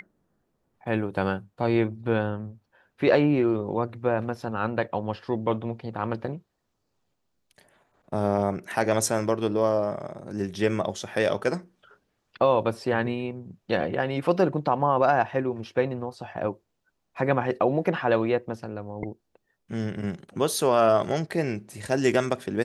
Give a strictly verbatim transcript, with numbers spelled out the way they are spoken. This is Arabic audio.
حلو تمام. طيب آم، في اي وجبة مثلا عندك او مشروب برضو ممكن يتعمل تاني؟ آه حاجة مثلا برضو اللي هو للجيم أو صحية أو كده. اه بس يعني، يعني يفضل يكون طعمها بقى حلو، مش باين ان هو صح قوي. حاجة مح... او ممكن حلويات مثلا لو موجود. م- م. بص، هو ممكن تخلي جنبك في البيت